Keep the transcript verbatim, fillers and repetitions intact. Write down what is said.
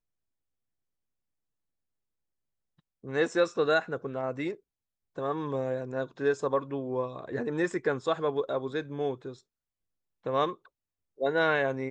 منيسي يا اسطى ده احنا كنا قاعدين تمام. آه، يعني انا كنت لسه برضو، آه، يعني منيسي كان صاحب ابو ابو زيد موت يا اسطى. تمام. وانا يعني